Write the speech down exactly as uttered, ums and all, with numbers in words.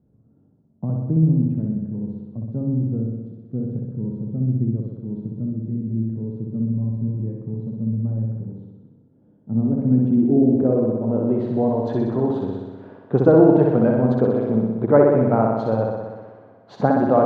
I've been on the training course, I've done the Vertex course, I've done the V D O S course, I've done the D and B course, I've done the Martin Audio course, I've done the Mayer course. And I recommend you all go on at least one or two courses, because they're all different, everyone's got different. The great thing about uh, standardised